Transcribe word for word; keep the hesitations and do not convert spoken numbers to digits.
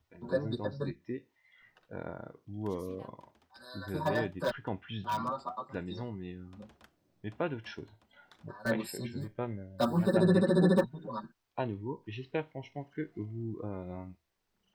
une bonne identité, euh, où euh, vous avez des trucs en plus du, de la maison, mais, euh, mais pas d'autre chose. Bon, bref, je vais pas me... à nouveau, j'espère franchement que vous... Euh,